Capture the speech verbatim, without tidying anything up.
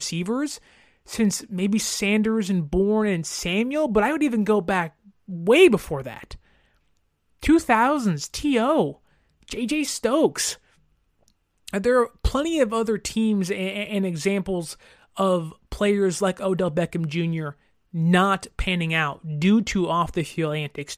receivers since maybe Sanders and Bourne and Samuel, but I would even go back way before that. two thousands, T O, J J Stokes. There are plenty of other teams and, and examples of players like Odell Beckham Junior not panning out due to off-the-field antics,